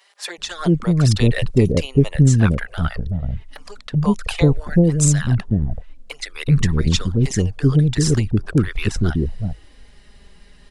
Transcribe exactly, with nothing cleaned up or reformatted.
Sir John broke his fate at fifteen minutes after nine, and looked both careworn and sad, intimating to Rachel his inability to sleep the previous night.